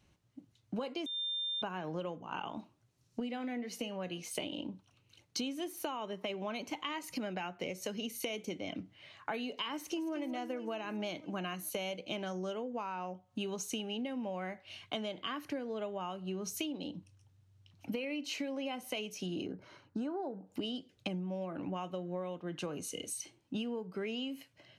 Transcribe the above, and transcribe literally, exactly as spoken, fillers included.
What does by a little while? We don't understand what he's saying. Jesus saw that they wanted to ask him about this, so he said to them, "Are you asking one another what I meant when I said, 'In a little while you will see me no more, and then after a little while you will see me'? Very truly I say to you, you will weep and mourn while the world rejoices. You will grieve,